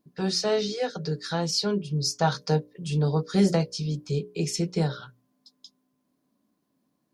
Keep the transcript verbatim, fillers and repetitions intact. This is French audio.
Il peut s'agir de création d'une start-up, d'une reprise d'activité, et cetera.